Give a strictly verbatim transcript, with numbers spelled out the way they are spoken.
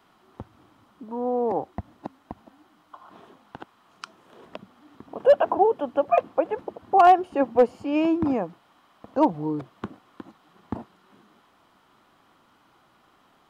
Го. Вот это круто. Давай пойдем покупаемся в бассейне. Давай.